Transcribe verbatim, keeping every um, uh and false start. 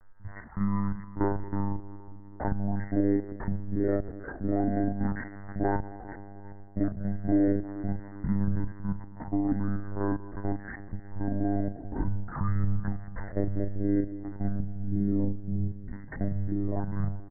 Tomahawk and more to morning.